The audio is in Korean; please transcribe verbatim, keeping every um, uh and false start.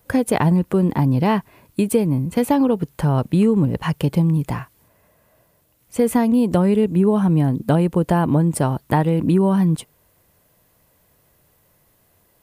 속하지 않을 뿐 아니라 이제는 세상으로부터 미움을 받게 됩니다. 세상이 너희를 미워하면 너희보다 먼저 나를 미워한 줄.